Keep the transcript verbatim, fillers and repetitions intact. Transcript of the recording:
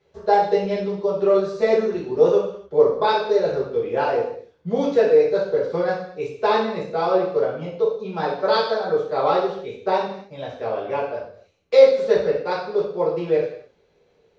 Estar teniendo un control serio y riguroso por parte de las autoridades. Muchas de estas personas están en estado de alicoramiento y maltratan a los caballos que están en las cabalgatas. Estos espectáculos por diversión